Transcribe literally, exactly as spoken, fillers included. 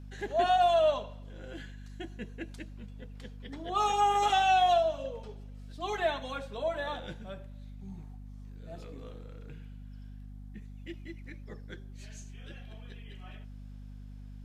Whoa! Whoa! Slow down, boy. Slow down. Uh, that's good.